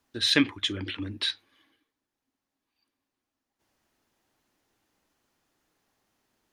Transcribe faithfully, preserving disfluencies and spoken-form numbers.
They're simple to implement.